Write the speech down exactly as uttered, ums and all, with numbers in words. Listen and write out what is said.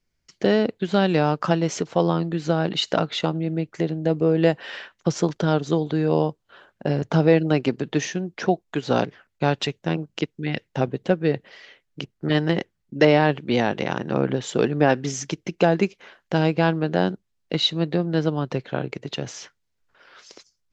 De güzel ya, kalesi falan güzel, işte akşam yemeklerinde böyle fasıl tarzı oluyor. Ee, taverna gibi düşün, çok güzel gerçekten. Gitmeye, tabii tabii, gitmene değer bir yer yani, öyle söyleyeyim. Yani biz gittik geldik, daha gelmeden eşime diyorum ne zaman tekrar gideceğiz.